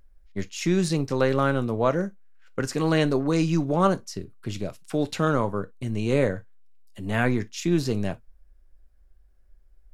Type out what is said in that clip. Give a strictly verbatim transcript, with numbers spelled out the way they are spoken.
You're choosing to lay line on the water, but it's going to land the way you want it to because you got full turnover in the air. And now you're choosing that